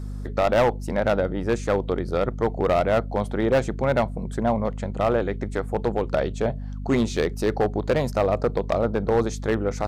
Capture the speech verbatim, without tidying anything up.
proiectarea, obținerea de avize și autorizări, procurarea, construirea și punerea în funcțiune a unor centrale electrice fotovoltaice cu injecție cu o putere instalată totală de douăzeci și trei virgulă șase